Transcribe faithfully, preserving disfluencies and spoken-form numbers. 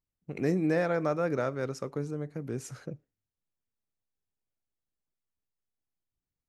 Nem, nem era nada grave, era só coisa da minha cabeça.